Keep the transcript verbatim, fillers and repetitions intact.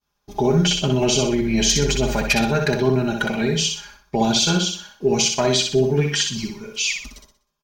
Balcons en les alineacions de fatxada que donen a carrers, places o espais públics lliures.